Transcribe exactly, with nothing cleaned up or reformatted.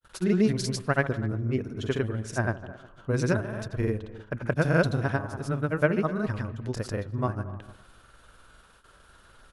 leaving Franklin in the midst of the shivering sand, where his aunt appeared, and returned to the house in a very unaccountable state of mind.